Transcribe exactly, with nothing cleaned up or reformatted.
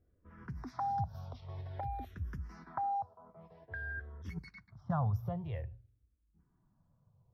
下午三点。